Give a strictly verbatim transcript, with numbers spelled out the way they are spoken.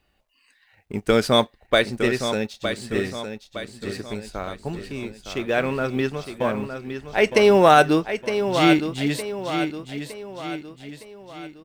Então isso é uma parte então, interessante, é uma parte de, interessante de, de você pensar como que chegaram nas mesmas formas. Aí tem um lado, aí tem um lado, de, de, de, de, de, de, de, de, de,